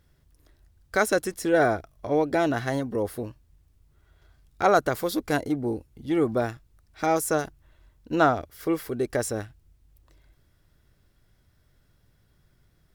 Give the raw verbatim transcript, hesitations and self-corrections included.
Kasa titiri a ɔwɔ Ghana ha nye Borɔfo. Alatafo nso ka Igbo, Yoruba, Hausa na Fulfulde kasa.